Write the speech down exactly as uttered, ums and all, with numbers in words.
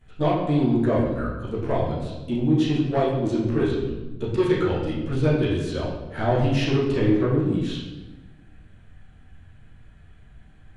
Not being governor of the province in which his wife was imprisoned, the difficulty presented itself how he should obtain her release.